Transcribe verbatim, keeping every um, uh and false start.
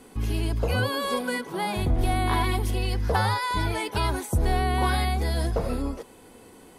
Keep you been playing games. I keep hoping it will stay. Wonder who